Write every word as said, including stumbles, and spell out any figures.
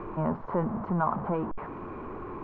to, to not take